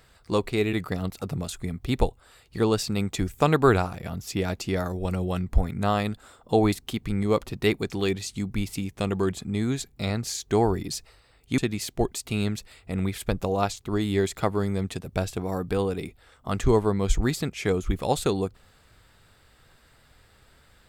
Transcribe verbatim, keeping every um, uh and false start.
located in grounds of the Musqueam people. You're listening to Thunderbird Eye on C I T R one oh one point nine, always keeping you up to date with the latest U B C Thunderbirds news and stories. U City sports teams, and we've spent the last three years covering them to the best of our ability. On two of our most recent shows, we've also looked